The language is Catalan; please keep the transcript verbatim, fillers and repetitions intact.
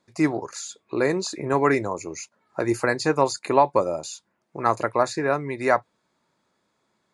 Insectívors, lents i no verinosos, a diferència dels quilòpodes, una altra classe de miriàpodes.